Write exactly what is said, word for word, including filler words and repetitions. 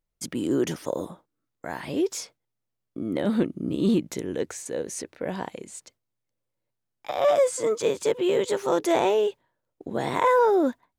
It's beautiful, right? No need to look so surprised. Isn't it a beautiful day? Well,